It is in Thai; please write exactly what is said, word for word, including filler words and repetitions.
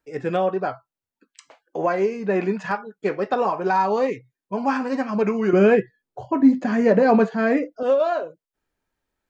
Eternal ที่แบบเอาไว้ในลิ้นชักเก็บไว้ตลอดเวลาเว้ยว่างๆแล้วก็ยังเอามาดูอยู่เลยโคตรดีใจอ่ะได้เอามาใช้เออ